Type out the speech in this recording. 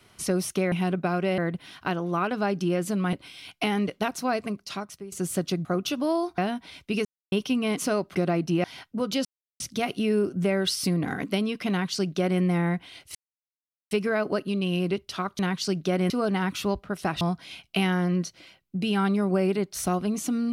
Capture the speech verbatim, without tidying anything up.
so scared about it. I had a lot of ideas in my, and that's why I think Talkspace is such approachable, uh, because making it so good idea will just get you there sooner. Then you can actually get in there, figure out what you need, talk and actually get into an actual professional and be on your way to solving some